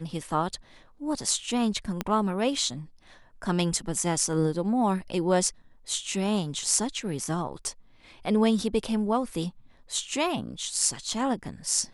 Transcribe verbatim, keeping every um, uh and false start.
he thought. What a strange conglomeration. Coming to possess a little more, it was strange, such a result. And when he became wealthy, strange, such elegance.